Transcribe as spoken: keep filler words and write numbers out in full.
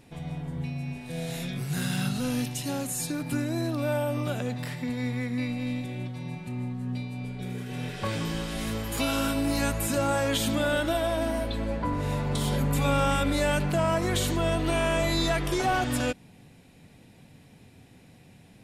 Сюди лелеки, пам'ятаєш мене, чи пам'ятаєш мене, як я тебе?